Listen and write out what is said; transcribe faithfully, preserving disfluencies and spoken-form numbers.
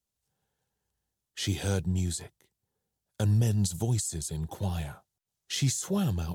She heard music and men's voices in choir. She swam out